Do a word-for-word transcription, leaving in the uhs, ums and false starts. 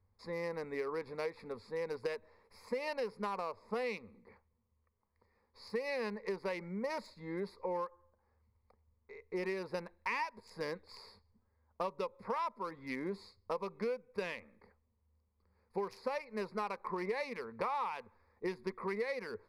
sin and the origination of sin is that sin is not a thing. Sin is a misuse, or it is an absence of the proper use of a good thing. For Satan is not a creator. God is the creator.